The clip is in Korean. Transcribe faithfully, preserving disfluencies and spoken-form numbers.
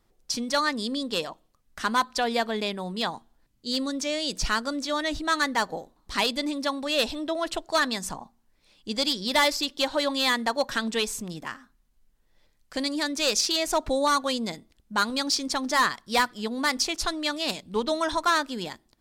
진정한 이민개혁, 감압 전략을 내놓으며 이 문제의 자금 지원을 희망한다고 바이든 행정부의 행동을 촉구하면서 이들이 일할 수 있게 허용해야 한다고 강조했습니다. 그는 현재 시에서 보호하고 있는 망명 신청자 약 육만 칠천 명의 노동을 허가하기 위한